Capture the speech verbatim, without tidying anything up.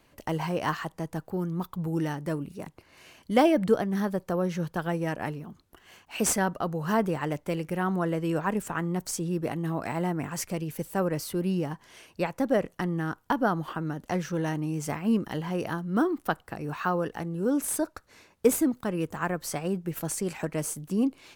الهيئة حتى تكون مقبولة دوليا. لا يبدو أن هذا التوجه تغير اليوم. حساب أبو هادي على التليجرام، والذي يعرف عن نفسه بأنه إعلامي عسكري في الثورة السورية، يعتبر أن أبا محمد الجولاني زعيم الهيئة من فك يحاول أن يلصق اسم قرية عرب سعيد بفصيل حراس الدين